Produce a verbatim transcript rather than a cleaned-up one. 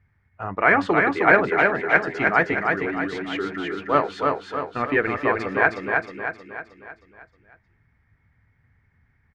Um, but I also look at the Islanders. Islanders. That's a team I think I think needs some surgery as well. So I don't know if you have any thoughts on that.